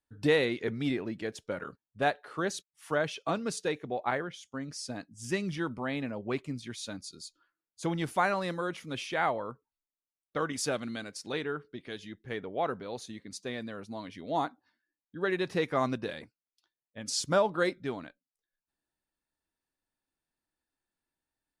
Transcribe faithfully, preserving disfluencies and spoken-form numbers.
day immediately gets better. That crisp, fresh, unmistakable Irish Spring scent zings your brain and awakens your senses. So when you finally emerge from the shower thirty-seven minutes later, because you pay the water bill so you can stay in there as long as you want, you're ready to take on the day and smell great doing it.